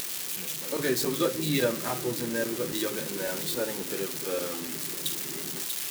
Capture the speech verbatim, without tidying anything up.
Okay, so we've got the um, apples in there, we've got the yogurt in there. I'm just adding a bit of um,